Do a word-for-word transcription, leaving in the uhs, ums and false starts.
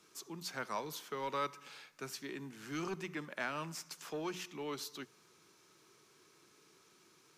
das uns herausfordert, dass wir in würdigem Ernst, furchtlos durch